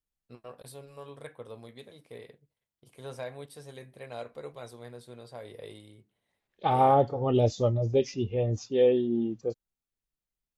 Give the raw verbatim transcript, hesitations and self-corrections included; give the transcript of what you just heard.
No, eso no lo recuerdo muy bien, el que, el que lo sabe mucho es el entrenador, pero más o menos uno sabía ahí. Ah, eh, como las zonas de exigencia y pues,